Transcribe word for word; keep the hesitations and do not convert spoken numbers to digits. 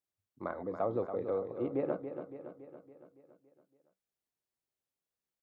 Mảng về giáo dục vậy tôi ít biết lắm.